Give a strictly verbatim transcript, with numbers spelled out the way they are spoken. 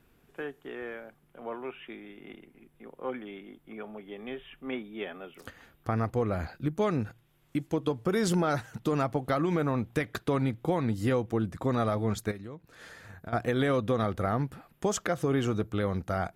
Και όλους οι, όλοι οι ομογενείς με υγεία να ζουν. Πάνω απ' όλα. Λοιπόν, υπό το πρίσμα των αποκαλούμενων τεκτονικών γεωπολιτικών αλλαγών, Στέλιο, ελέω Ντόναλντ Τραμπ, πώς καθορίζονται πλέον τα